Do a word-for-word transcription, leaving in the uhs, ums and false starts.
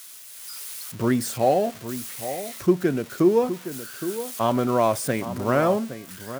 Breece Hall, Breece Hall, Puka Nacua, Puka Nacua, Amon-Ra Saint Brown, Brown,